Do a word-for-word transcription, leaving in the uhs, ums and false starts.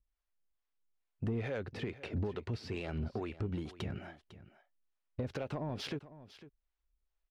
Det är högtryck både på scen och i publiken. Efter att ha avslutat